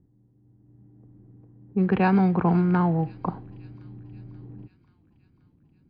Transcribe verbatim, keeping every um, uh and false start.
И грянул гром на окко.